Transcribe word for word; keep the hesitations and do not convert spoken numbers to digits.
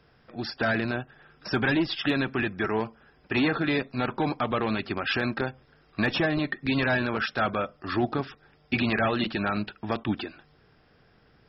У Сталина собрались члены Политбюро, приехали нарком обороны Тимошенко, начальник генерального штаба Жуков и генерал-лейтенант Ватутин.